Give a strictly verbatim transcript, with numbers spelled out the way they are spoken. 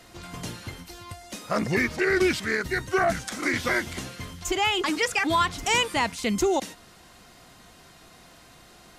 And we finish with the best critic. Today, I just got watched Inception two.